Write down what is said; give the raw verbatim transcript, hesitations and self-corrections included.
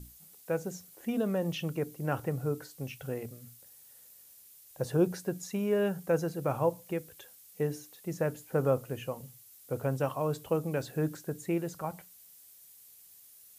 dass es viele Menschen gibt, die nach dem Höchsten streben. Das höchste Ziel, das es überhaupt gibt, ist die Selbstverwirklichung. Wir können es auch ausdrücken, das höchste Ziel ist Gott.